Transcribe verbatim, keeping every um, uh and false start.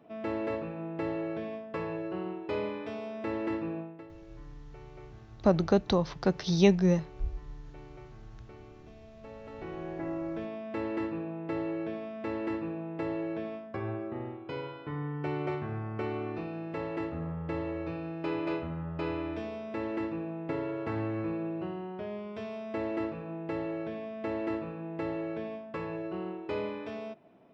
Подготовка к ЕГЭ.